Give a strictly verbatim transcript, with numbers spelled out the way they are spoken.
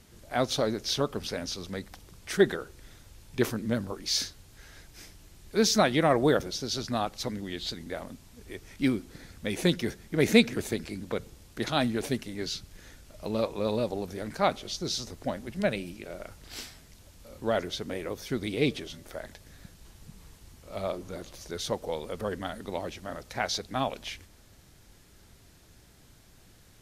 outside circumstances may trigger different memories. This is not, you're not aware of this. This is not something where you're sitting down and you may think you you may think you're thinking, but behind your thinking is a, le a level of the unconscious. This is the point which many uh, writers have made, through the ages, in fact, uh, that the so-called a very large amount of tacit knowledge